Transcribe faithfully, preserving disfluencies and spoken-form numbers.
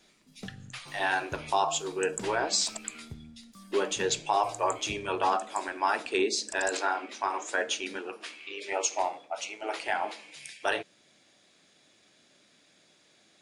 and the pops root address, which is pops dot gmail dot com in my case, as I'm trying to fetch email emails from a Gmail account. But in